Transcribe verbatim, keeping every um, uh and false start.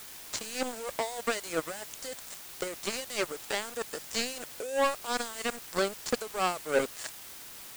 team were already arrested. Their D N A was found at the scene or on items linked to the robbery.